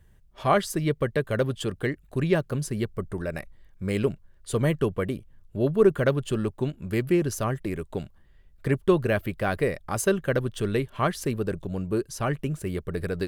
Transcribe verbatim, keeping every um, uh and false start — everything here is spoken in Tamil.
ஹாஷ் செய்யப்பட்ட கடவுச்சொற்கள் குறியாக்கம் செய்யப்பட்டுள்ளன, மேலும் சொமேட்டோ படி, ஒவ்வொரு கடவுச்சொல்லுக்கும் வெவ்வேறு சால்ட் இருக்கும், கிரிப்டோகிராஃபிக்காக அசல் கடவுச்சொல்லை ஹாஷ் செய்வதற்கு முன்பு சால்டிங் செய்யப்படுகிறது.